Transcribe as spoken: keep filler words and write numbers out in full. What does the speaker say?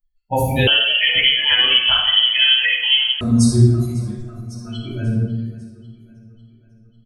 hoffen wir. Und so wie zum Beispiel, also